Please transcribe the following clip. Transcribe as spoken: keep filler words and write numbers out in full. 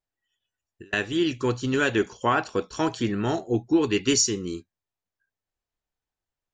La ville continua de croître tranquillement au cours des décennies.